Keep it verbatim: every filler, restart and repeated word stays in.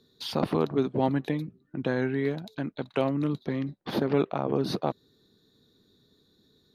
Suffered with vomiting, diarrhea and abdominal pain several hours after.